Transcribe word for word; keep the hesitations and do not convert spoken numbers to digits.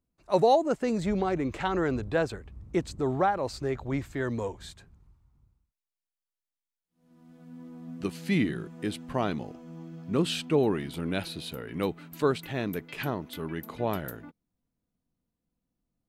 Of all the things you might encounter in the desert, it's the rattlesnake we fear most. The fear is primal. No stories are necessary, no first-hand accounts are required.